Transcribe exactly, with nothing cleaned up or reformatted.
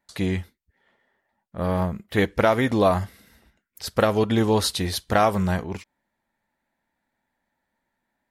uh, tie pravidlá spravodlivosti, správne,